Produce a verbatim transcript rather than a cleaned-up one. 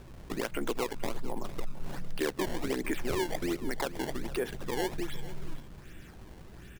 γιατί αυτό είναι το πρώτο παράδειγμα μας. Και επίσης η Γενική Συνέλευση με κάποιες ειδικές εκδόσεις